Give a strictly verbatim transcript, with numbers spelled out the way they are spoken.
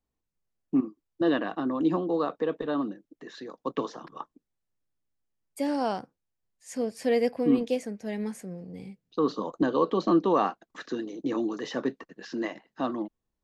うん。だから、あの、日本語がペラペラなんですよ、お父さんは。じゃあ、そう、それでコミュニうん。ケーション取れますもんね。そうそう。なんかお父さんとは普通に日本語で喋ってですね、あの、